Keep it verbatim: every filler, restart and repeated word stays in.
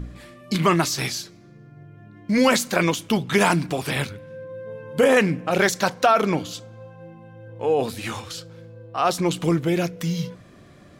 Y Manasés, muéstranos tu gran poder. Ven a rescatarnos. Oh Dios, haznos volver a ti.